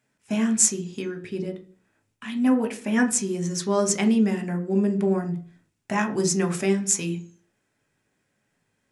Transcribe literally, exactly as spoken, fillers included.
Fancy, he repeated. I know what fancy is as well as any man or woman born. That was no fancy.